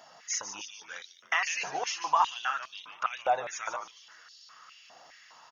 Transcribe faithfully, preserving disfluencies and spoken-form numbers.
संगीन हो गए। ऐसे होशरुबा हालात में ताजदार रिसालत